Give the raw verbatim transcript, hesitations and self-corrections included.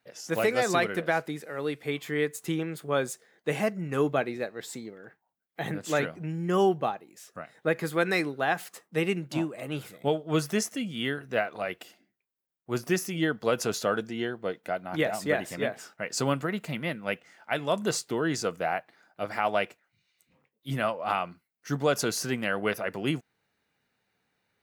Yes. The like, thing I liked about these early Patriots teams was they had nobodies at receiver. And That's like true. nobodies. Right. Like, because when they left, they didn't do well, anything. Well, was this the year that like, was this the year Bledsoe started the year but got knocked yes, out and yes, Brady came yes. in? Right. So when Brady came in, like, I love the stories of that, of how like, you know, um, Drew Bledsoe sitting there with, I believe,